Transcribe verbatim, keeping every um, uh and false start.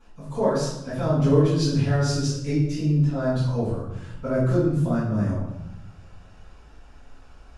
Of course, I found George's and Harris's eighteen times over, but I couldn't find my own.